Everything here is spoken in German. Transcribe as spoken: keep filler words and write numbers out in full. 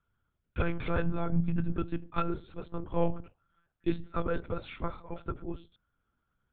Bei Kleinwagen bietet im Prinzip alles, was man braucht, ist aber etwas schwach auf der Brust.